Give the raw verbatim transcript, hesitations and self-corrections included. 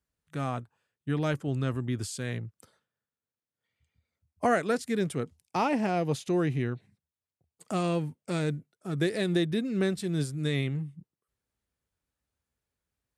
God, your life will never be the same. All right, let's get into it. I have a story here of, uh, uh, they, and they didn't mention his name,